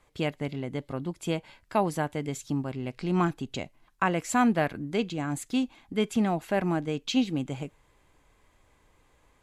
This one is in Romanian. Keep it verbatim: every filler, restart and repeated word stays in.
pierderile de producție cauzate de schimbările climatice. Alexander Degianski deține o fermă de cinci mii de hectare